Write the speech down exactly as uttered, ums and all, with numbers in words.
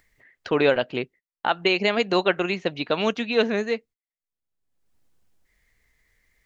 थोड़ी और रख ली। अब देख रहे हैं भाई, दो कटोरी सब्जी कम हो चुकी है उसमें से।